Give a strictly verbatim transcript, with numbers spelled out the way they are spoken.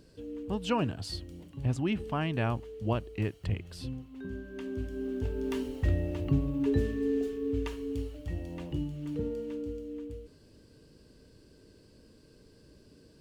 Well, join us as we find out what it takes.